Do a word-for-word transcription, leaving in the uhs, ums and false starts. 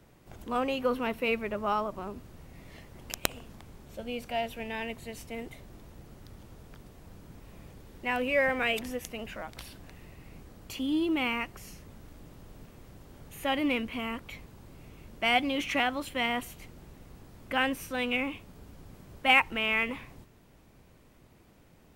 Lone Eagle's my favorite of all of them. Okay, so these guys were non-existent. Now here are my existing trucks. T-Max, Sudden Impact, Bad News Travels Fast, Gunslinger, Batman,